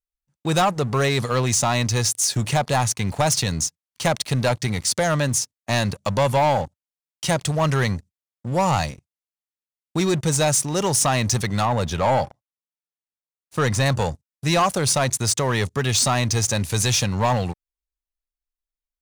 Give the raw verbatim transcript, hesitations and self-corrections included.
Without the brave early scientists who kept asking questions, kept conducting experiments, and, above all, kept wondering, why? We would possess little scientific knowledge at all. For example, the author cites the story of British scientist and physician Ronald